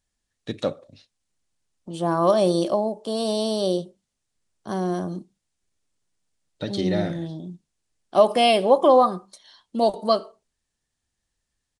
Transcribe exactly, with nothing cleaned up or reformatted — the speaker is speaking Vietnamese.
Tiếp tục. Rồi, ok. À, Tới chị đó. ừm, ok, quất luôn. Một vật